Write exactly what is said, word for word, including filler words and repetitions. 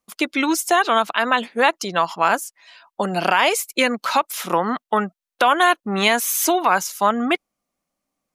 geblustert und auf einmal hört die noch was und reißt ihren Kopf rum und donnert mir sowas von mit